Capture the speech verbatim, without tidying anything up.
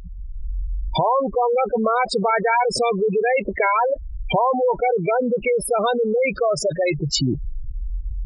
हांगकांगक माछ बाजार सँ गुजरैत काल हम ओकर गंध के सहन नहि कऽ सकैत छी।